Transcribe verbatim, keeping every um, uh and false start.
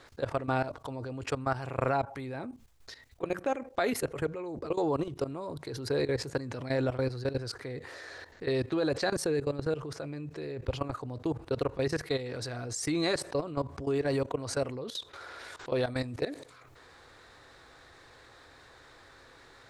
de forma como que mucho más rápida. Conectar países, por ejemplo, algo, algo bonito, ¿no? Que sucede gracias al internet y las redes sociales es que eh, tuve la chance de conocer justamente personas como tú, de otros países que, o sea, sin esto no pudiera yo conocerlos, obviamente.